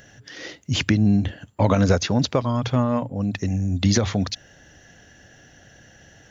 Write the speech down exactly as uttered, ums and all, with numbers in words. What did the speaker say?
Ich bin Organisationsberater und in dieser Funktion